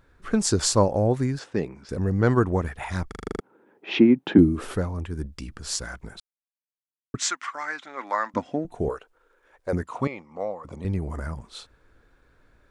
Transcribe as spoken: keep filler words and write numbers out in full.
The princess saw all these things and remembered what had happened. She, too, fell into the deepest sadness, which surprised and alarmed the whole court, and the queen more than anyone else.